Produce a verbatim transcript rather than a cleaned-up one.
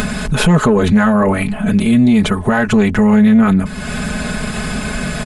The circle was narrowing, and the Indians were gradually drawing in on them.